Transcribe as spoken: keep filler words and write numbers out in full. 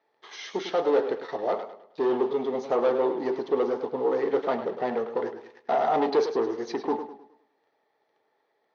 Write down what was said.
সুস্বাদু একটা খাবার, যে লোকজন যখন সার্ভাইভাল ইয়েতে চলে যায় তখন ওরা এটা ফাইন্ড ফাইন্ড আউট করে। আমি টেস্ট করে দেখেছি, খুব